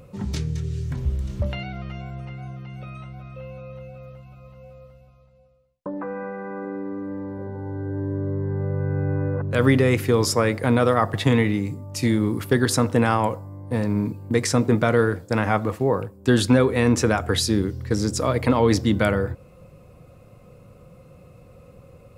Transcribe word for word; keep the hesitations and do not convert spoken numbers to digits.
Every day feels like another opportunity to figure something out and make something better than I have before. There's no end to that pursuit because it's, it can always be better.